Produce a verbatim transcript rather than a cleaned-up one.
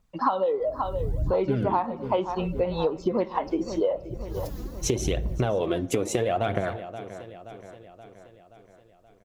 康的人，康的人，所以就是还很开心跟你有机会谈这些。谢谢，那我们就先聊到这儿。